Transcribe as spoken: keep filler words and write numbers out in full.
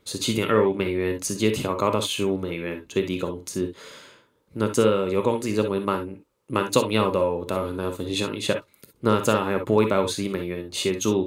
十七点二五美元直接调高到十五美元最低工资。那这油工自己认为蛮蛮重要的哦，待会跟大家分享一下。那再来还有拨一百五十亿美元协助